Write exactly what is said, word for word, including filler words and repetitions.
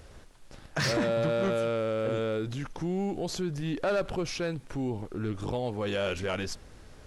Euh, du coup, on se dit à la prochaine pour le grand voyage vers l'espace.